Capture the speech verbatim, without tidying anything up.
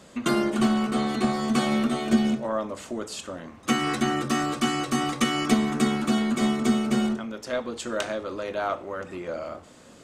or on the fourth string. On the tablature I have it laid out where the uh,